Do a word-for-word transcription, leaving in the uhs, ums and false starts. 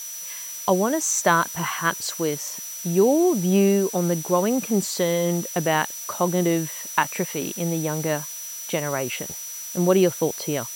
I want to start perhaps with your view on the growing concern about cognitive atrophy in the younger generation. And what are your thoughts here?